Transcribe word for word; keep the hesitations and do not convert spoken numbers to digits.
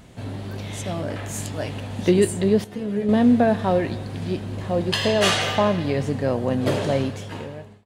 So it's like. Do you do you still remember how you, how you felt five years ago when you played here?